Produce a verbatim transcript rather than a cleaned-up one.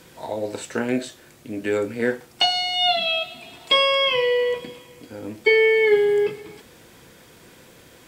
all the strings. You can do them here. Um,